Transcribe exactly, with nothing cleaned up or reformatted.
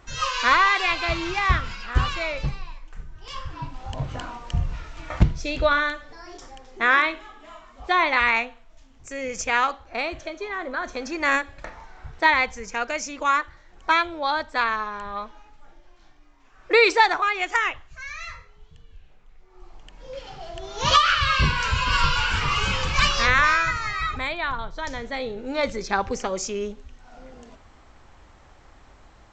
啊，两个一样，好，去。西瓜，来，再来，子乔，哎，前进啊，你们要前进啊。再来，子乔跟西瓜，帮我找绿色的花椰菜。好，没有，算男生赢，因为子乔不熟悉。